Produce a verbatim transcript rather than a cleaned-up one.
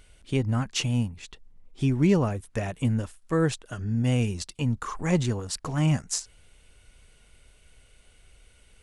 He had not changed. He realized that in the first amazed, incredulous glance.